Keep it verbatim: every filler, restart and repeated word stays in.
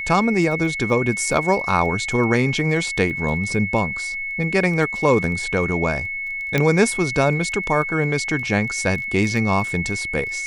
Tom and the others devoted several hours to arranging their staterooms and bunks and getting their clothing stowed away. And when this was done, Mister Parker and Mister Jenks sat gazing off into space.